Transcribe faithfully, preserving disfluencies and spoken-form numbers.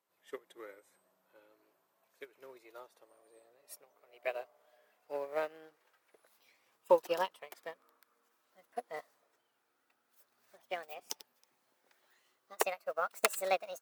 short to earth. Um, cause it was noisy last time I was here, and it's not got any better. Or um, faulty electrics, but I've put the, let's go on this. That's the electrical box. This is a lid that needs